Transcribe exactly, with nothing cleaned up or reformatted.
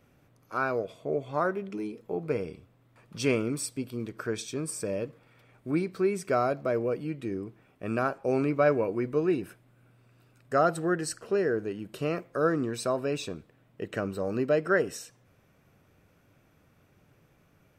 I will wholeheartedly obey. James, speaking to Christians, said, "We please God by what you do, and not only by what we believe." God's word is clear that you can't earn your salvation. It comes only by grace.